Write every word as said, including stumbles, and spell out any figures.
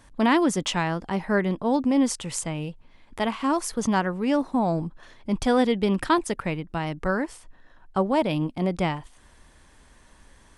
When I was a child, I heard an old minister say that a house was not a real home until it had been consecrated by a birth, a wedding, and a death.